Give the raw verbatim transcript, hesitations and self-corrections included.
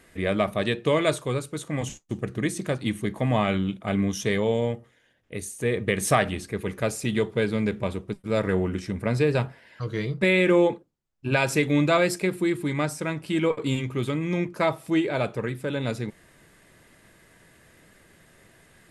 Galerías Lafayette, todas las cosas pues como súper turísticas y fui como al, al museo este Versalles, que fue el castillo pues donde pasó pues la Revolución Francesa, Ok. pero la segunda vez que fui fui más tranquilo e incluso nunca fui a la Torre Eiffel en la segunda